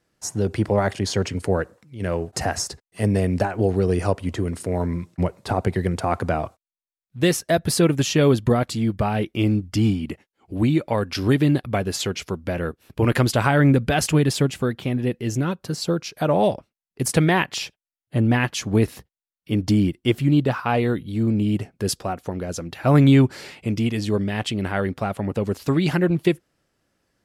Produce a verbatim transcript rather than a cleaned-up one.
the people are actually searching for it, you know, test. And then that will really help you to inform what topic you're going to talk about. This episode of the show is brought to you by Indeed. We are driven by the search for better. But when it comes to hiring, the best way to search for a candidate is not to search at all. It's to match and match with Indeed. If you need to hire, you need this platform, guys. I'm telling you, Indeed is your matching and hiring platform with over three hundred fifty